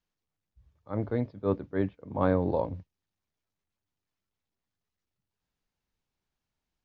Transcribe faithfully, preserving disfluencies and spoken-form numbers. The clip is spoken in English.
I'm going to build a bridge a mile long.